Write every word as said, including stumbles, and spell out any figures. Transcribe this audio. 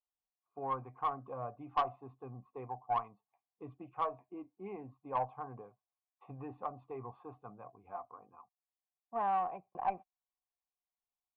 for the current uh, DeFi system and stablecoins is because it is the alternative to this unstable system that we have right now. Well, I